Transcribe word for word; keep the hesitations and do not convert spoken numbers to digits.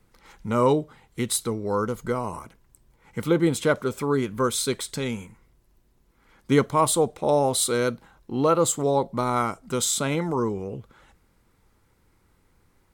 No, it's the Word of God. In Philippians chapter three at verse sixteen, the Apostle Paul said, "Let us walk by the same rule